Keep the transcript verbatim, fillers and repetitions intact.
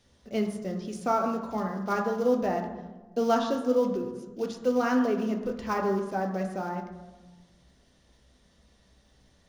The instant he saw in the corner, by the little bed, Elisha's little boots, which the landlady had put tidily side by side.